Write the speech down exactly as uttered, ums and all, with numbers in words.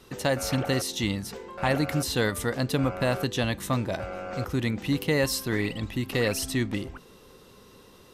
nucleotide synthase genes highly conserved for entomopathogenic fungi, including P K S three and P K S two B.